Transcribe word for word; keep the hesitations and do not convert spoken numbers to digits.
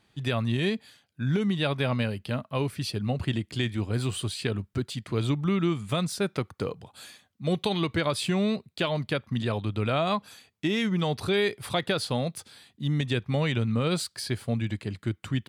Dernier, le milliardaire américain a officiellement pris les clés du réseau social au petit oiseau bleu le vingt-sept octobre. Montant de l'opération, quarante-quatre milliards de dollars et une entrée fracassante. Immédiatement, Elon Musk s'est fendu de quelques tweets